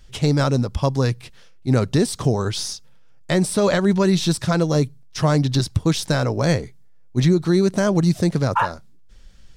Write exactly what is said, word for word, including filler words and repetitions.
came out in the public, you know, discourse. And so everybody's just kind of like trying to just push that away. Would you agree with that? What do you think about that?